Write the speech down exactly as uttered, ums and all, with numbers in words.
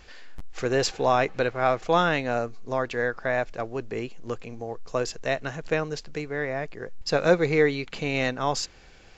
for this flight, but if I were flying a larger aircraft, I would be looking more close at that, and I have found this to be very accurate. So over here you can also